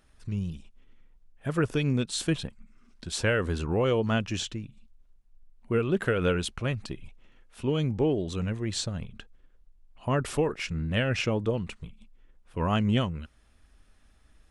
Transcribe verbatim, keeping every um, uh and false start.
with me everything that's fitting to serve his royal majesty. Where liquor there is plenty, flowing bowls on every side. Hard fortune ne'er shall daunt me, for I'm young